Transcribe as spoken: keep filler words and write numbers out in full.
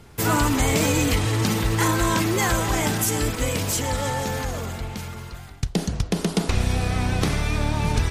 for me, and I'm nowhere to be true.